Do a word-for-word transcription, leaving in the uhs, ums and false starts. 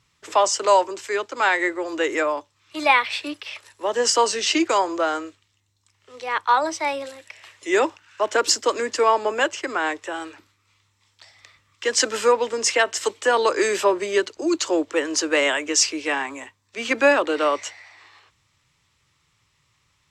Vastelavond vuur te maken gewoon dit jaar. Heel erg chic. Wat is daar zo chic aan dan? Ja, alles eigenlijk. Ja? Wat hebben ze tot nu toe allemaal metgemaakt dan? Kunt ze bijvoorbeeld eens gaat vertellen over wie het uitroepen in zijn werk is gegaan? Wie gebeurde dat?